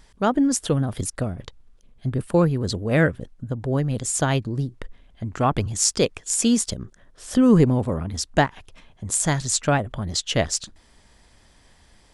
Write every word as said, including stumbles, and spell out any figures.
Robin was thrown off his guard, and before he was aware of it, the boy made a side leap, and dropping his stick, seized him, threw him over on his back, and sat astride upon his chest.